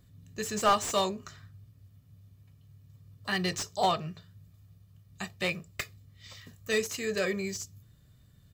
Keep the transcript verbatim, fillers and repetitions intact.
This is our song. And it's on. I think. Those two are the only